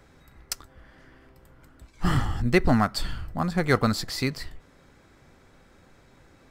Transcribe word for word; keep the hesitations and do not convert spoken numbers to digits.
Diplomat. When the heck you're gonna succeed?